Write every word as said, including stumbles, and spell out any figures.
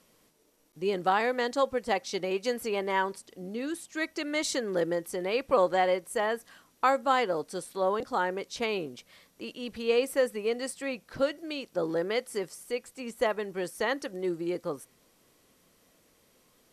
The Environmental Protection Agency announced new strict emission limits in April that it says are vital to slowing climate change. The E P A says the industry could meet the limits if sixty-seven percent of new vehicles